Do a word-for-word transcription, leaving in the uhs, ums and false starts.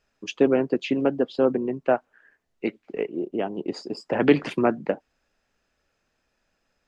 مش تقبل ان انت تشيل ماده بسبب ان انت ات... يعني اس- استهبلت في ماده.